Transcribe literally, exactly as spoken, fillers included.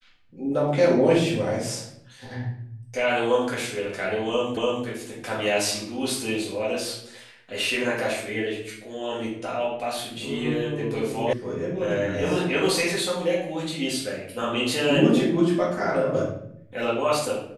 Não, porque é longe demais. Cara, eu amo cachoeira, cara. Eu amo, amo caminhar assim duas, três horas. Aí chega na cachoeira, a gente come e tal, passa o dia, depois volta. Pô, aí é bom É, eu, demais. eu não sei se a sua mulher curte isso, velho. Que normalmente é, Curte, curte pra caramba. ela gosta.